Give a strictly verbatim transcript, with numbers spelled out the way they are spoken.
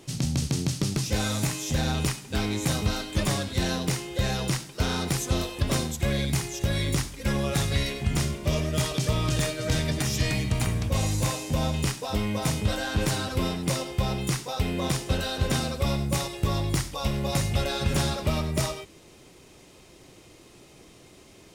Shout, shout, knock yourself out, come on, yell, yell, loud and soft, come on, scream, scream, you know what I mean? Put another coin in the record machine. Bop, bop, bop, bop, bop, ba-da-da-da-da, bop, bop, bop, bop, bop, ba-da-da-da-da, bop, bop, bop, bop, bop, ba-da-da-da-da, bop, bop.